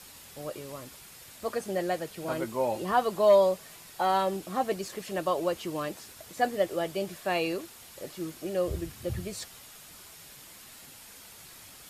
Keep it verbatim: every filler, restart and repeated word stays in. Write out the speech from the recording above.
on what you want. Focus on the life that you want. Have a goal. You have a goal. Um, have a description about what you want. Something that will identify you. That you, you know, that will just